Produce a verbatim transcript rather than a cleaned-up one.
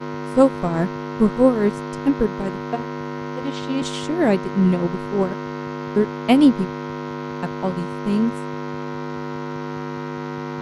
So far, her horror is tempered by the fact that she is sure I didn't know before, or any people have all these things.